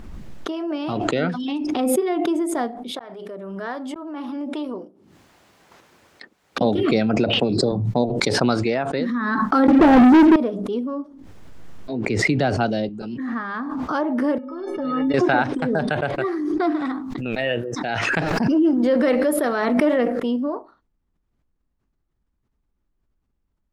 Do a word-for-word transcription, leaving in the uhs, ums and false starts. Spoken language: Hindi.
कि मैं ओके। मैं ऐसी लड़की से सा- शादी करूंगा जो मेहनती हो, ठीक है। ओके मतलब वो तो ओके समझ गया फिर। हाँ, और शादी में रहती हो। ओके सीधा साधा एकदम हाँ, और घर को मेरे संभाल कर जैसा रखती हो। मेरे जैसा जो घर को संवार कर रखती हो